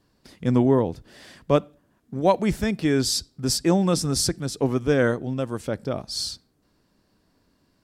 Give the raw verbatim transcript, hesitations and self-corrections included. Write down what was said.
in the world. But what we think is this illness and the sickness over there will never affect us.